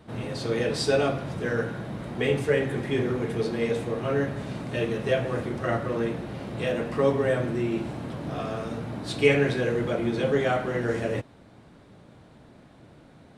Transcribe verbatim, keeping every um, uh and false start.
And so we had to set up their mainframe computer, which was an A S four hundred, had to get that working properly, had to program the uh, scanners that everybody used. Every operator had a